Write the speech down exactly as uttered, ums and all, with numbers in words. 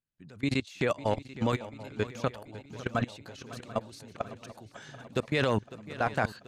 dowiedzieć się o moim początku, że Maliście Kaszubskim, Augustyn Pawełczyku. Dopiero w latach